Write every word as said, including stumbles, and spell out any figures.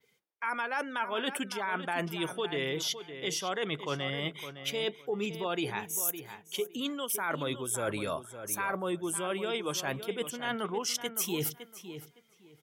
عملا مقاله تو جمع‌بندی خودش اشاره میکنه که امیدواری هست که این نوع سرمایه‌گذاری‌ها سرمایه‌گذاریایی باشن که بتونن رشد تی اف